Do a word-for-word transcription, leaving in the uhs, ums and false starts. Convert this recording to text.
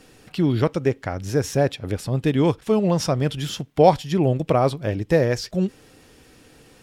que o J D K dezessete, a versão anterior, foi um lançamento de suporte de longo prazo, L T S, com